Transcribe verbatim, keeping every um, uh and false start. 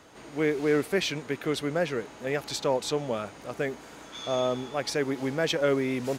We're, we're efficient because we measure it. You have to start somewhere. I think, um, like I say, we, we measure O E E month